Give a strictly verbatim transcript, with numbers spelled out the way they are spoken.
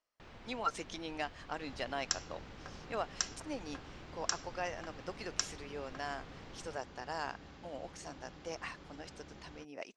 にも責任があるんじゃないかと。要は常にこう憧れあのドキドキするような人だったら、もう奥さんだって、あこの人のためにはい